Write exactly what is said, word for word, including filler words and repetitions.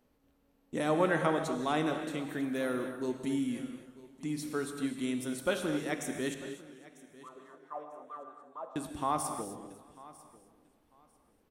Yeah, I wonder how much lineup tinkering there will be these first few games, and especially the exhibition, as much as possible.